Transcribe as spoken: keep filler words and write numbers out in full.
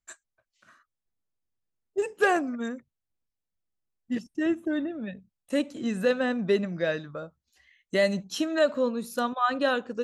Cidden mi? Bir şey söyleyeyim mi? Tek izlemeyen benim galiba. Yani kimle konuşsam, hangi arkadaşımla